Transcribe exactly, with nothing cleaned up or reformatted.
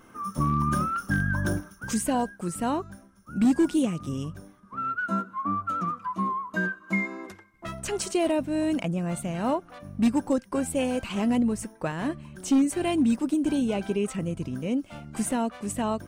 구석구석 미국 이야기. 청취자 여러분 안녕하세요. 미국 곳곳의 다양한 모습과 진솔한 미국인들의 이야기를 전해드리는 구석구석